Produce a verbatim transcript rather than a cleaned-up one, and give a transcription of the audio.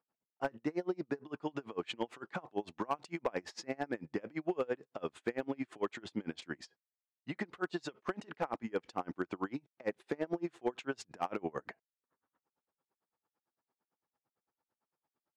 a daily biblical devotional for couples brought to you by Sam and Debbie Wood of Family Fortress Ministries. You can purchase a printed copy of Time for Three at family fortress dot org.